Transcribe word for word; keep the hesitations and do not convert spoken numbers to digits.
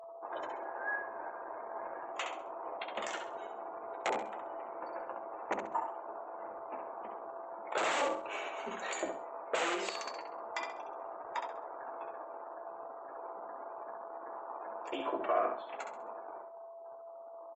Equal parts.